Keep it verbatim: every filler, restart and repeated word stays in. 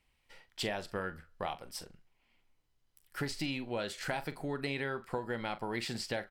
Jasberg Robinson. Christy was traffic coordinator, program operations